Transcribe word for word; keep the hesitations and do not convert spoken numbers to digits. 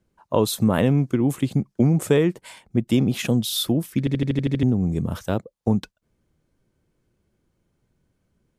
aus meinem beruflichen Umfeld, mit dem ich schon so viele Sendungen gemacht habe und